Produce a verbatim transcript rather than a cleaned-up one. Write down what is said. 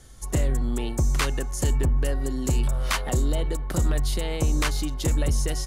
Stare at me, pulled up to the Beverly. I let her put my chain on, she drip like Cecily.